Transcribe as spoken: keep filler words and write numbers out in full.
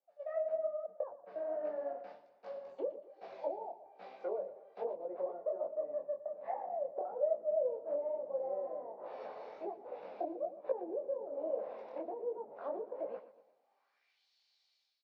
すごい、ほぼ乗りこなしてますね。楽しいですね、これ。いや、思った以上にペダルが軽くてびっくり。